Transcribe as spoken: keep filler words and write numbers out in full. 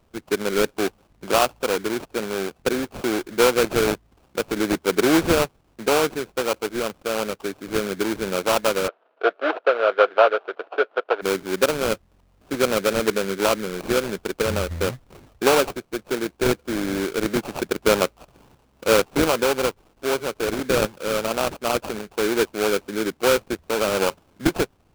Спустя лету гастро, društvenu priču, događaj, da se ljudi podruže. Dođe, stoga pozivam sve one koji si željni druženja, zabave, opuštanja do dvadeset četvrtog dođu u Drnje. Sigurno da ne bude ni gladni ni željni, pripremaju se lovački specialiteti, ribići će pripremati e, svima dobro poznate ribe e, na naš način koji uvijek vole se ljudi pojesti, stoga evo, bit će